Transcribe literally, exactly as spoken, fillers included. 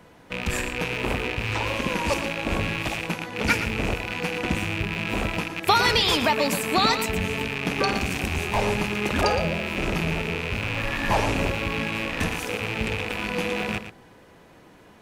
Follow me, rebel squad!